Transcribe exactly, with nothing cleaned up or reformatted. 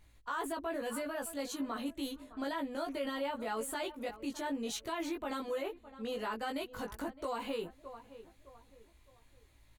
आज आपण रजेवर असल्याची माहिती मला न देणाऱ्या व्यावसायिक व्यक्तीच्या निष्काळजीपणामुळे मी रागाने खदखदतो आहे.